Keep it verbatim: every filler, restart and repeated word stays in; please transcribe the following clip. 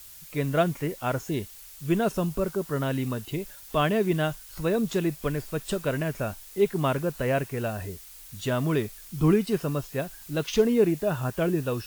केंद्रांचे आरसे विनासंपर्क प्रणालीमध्ये पाण्याविना स्वयंचलितपणे स्वच्छ करण्याचा एक मार्ग तयार केला आहे, ज्यामुळे धुळीची समस्या लक्षणीयरीत्या हाताळली जाऊ